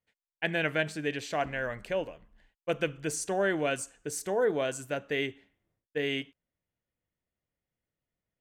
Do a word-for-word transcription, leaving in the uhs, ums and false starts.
and then eventually they just shot an arrow and killed him. But the the story was the story was is that they they